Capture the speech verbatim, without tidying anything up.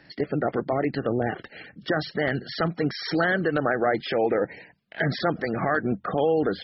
stiffened upper body to the left. Just then, something slammed into my right shoulder, and something hard and cold as